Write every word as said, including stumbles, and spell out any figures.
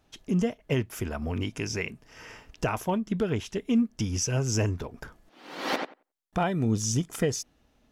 in der Elbphilharmonie gesehen. Davon die Berichte in dieser Sendung. Bei Musikfest